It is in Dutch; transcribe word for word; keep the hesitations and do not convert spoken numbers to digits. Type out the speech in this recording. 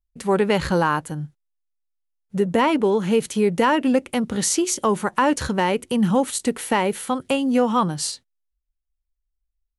worden weggelaten. De Bijbel heeft hier duidelijk en precies over uitgeweid in hoofdstuk vijf van eerste Johannes.